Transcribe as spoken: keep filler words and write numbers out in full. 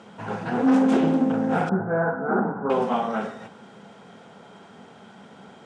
Not too fast, not too slow, about right.